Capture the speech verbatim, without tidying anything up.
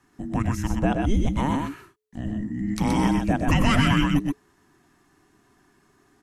По несрубу, да? Так, говори.